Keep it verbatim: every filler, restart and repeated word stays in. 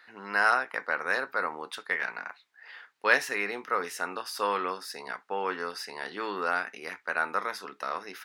Nada que perder, pero mucho que ganar. Puedes seguir improvisando solo, sin apoyo, sin ayuda y esperando resultados diferentes.